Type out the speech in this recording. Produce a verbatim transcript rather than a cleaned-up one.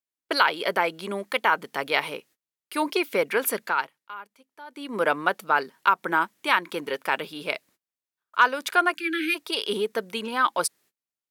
ਭਲਾਈ ਅਦਾਇਗੀ ਨੂੰ ਘਟਾ ਦਿੱਤਾ ਗਿਆ ਹੈ ਕਿਉਂਕਿ ਫੈਡਰਲ ਸਰਕਾਰ ਆਰਥਿਕਤਾ ਦੀ ਮੁਰੰਮਤ ਵੱਲ ਆਪਣਾ ਧਿਆਨ ਕੇਂਦਰਿਤ ਕਰ ਰਹੀ ਹੈ। ਆਲੋਚਕਾਂ ਦਾ ਕਹਿਣਾ ਹੈ ਕਿ ਇਹ ਤਬਦੀਲੀਆਂ